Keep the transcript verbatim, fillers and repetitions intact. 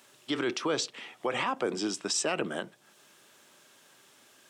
give it a twist, what happens is the sediment